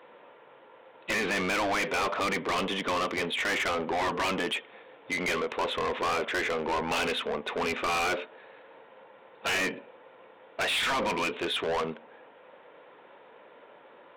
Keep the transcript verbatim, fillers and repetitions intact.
It is a middleweight bout. Cody Brundage going up against Tresean Gore. Brundage, you can get him at plus one oh five. Tresean Gore minus one twenty-five. I I struggled with this one.